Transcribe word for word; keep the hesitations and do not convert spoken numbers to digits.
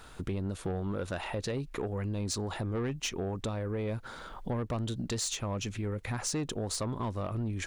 be in the form of a headache or a nasal hemorrhage or diarrhea or abundant discharge of uric acid or some other unusual